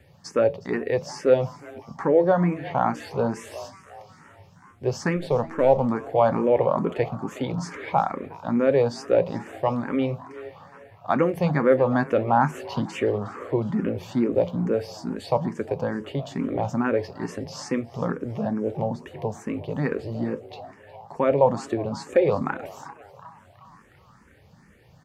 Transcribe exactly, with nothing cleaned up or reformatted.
is that it, it's uh, programming has this the same sort of problem that quite a lot of other technical fields have, and that is that if from I mean I don't think I've ever met a math teacher who didn't feel that this the subject that they're teaching, mathematics, isn't simpler than what most people think it is. Yet quite a lot of students fail math.